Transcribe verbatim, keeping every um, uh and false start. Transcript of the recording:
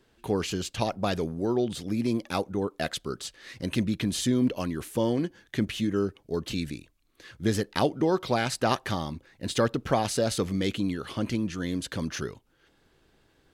Courses taught by the world's leading outdoor experts and can be consumed on your phone, computer, or T V. Visit outdoor class dot com and start the process of making your hunting dreams come true.